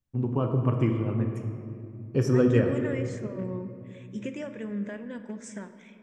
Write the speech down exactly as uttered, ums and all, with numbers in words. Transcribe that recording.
uno pueda compartir realmente. Esa es la Ay, qué idea. bueno eso. Y qué te iba a preguntar una cosa.